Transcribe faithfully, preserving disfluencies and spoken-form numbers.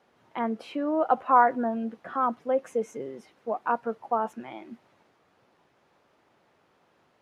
and two apartment complexes for upperclassmen.